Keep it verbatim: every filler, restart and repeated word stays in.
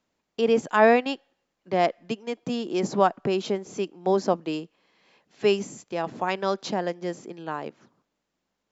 It is ironic that dignity is what patients seek most of they face their final challenges in life.